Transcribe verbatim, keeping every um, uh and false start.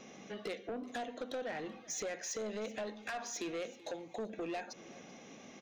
Mediante un arco toral se accede al ábside con cúpula